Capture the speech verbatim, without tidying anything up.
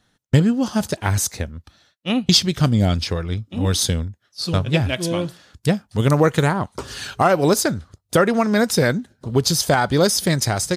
Maybe we'll have to ask him. Mm. He should be coming on shortly mm. or soon. So, so yeah, next yeah. month. Yeah, we're going to work it out. All right. Well, listen, thirty-one minutes in, which is fabulous. Fantastic.